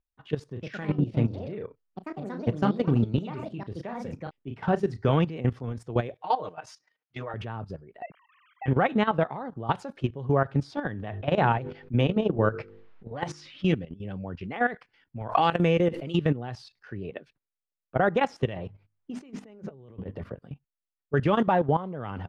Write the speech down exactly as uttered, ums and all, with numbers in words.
just a trendy thing to do. It's something we need to keep discussing because it's going to influence the way all of us do our jobs every day. And right now, there are lots of people who are concerned that A I may make work less human, you know, more generic, more automated, and even less creative. But our guest today, he sees things a little bit differently. We're joined by Juan Naranjo,